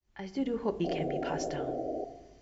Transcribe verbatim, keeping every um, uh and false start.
I still do hope it can be passed down.